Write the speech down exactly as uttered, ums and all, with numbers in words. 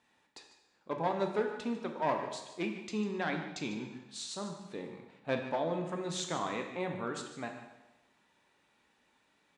Upon the thirteenth of August, eighteen nineteen, something had fallen from the sky at Amherst, Ma-